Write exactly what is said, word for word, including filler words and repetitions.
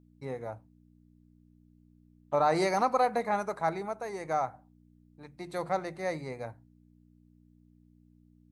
आइएगा। और आइएगा ना पराठे खाने, तो खाली मत आइएगा, लिट्टी चोखा लेके आइएगा।